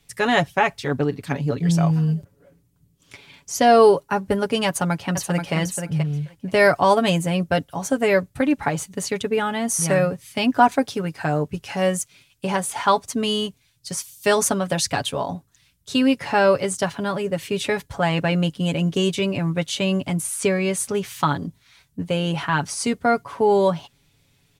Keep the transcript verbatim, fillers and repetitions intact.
it's going to affect your ability to kind of heal yourself. Mm. So I've been looking at summer camps, for, summer the camps for the kids. Mm-hmm. They're all amazing, but also they're pretty pricey this year, to be honest. Yeah. So thank God for KiwiCo, because it has helped me just fill some of their schedule. KiwiCo is definitely the future of play by making it engaging, enriching, and seriously fun. They have super cool